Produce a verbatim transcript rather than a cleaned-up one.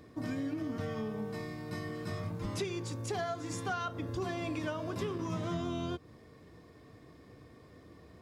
Teacher tells you stop, you playing, get on with your work.